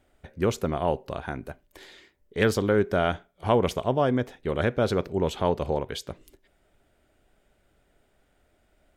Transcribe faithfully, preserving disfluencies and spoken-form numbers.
jos tämä auttaa häntä. Elsa löytää haudasta avaimet, joilla he pääsevät ulos hautaholvista.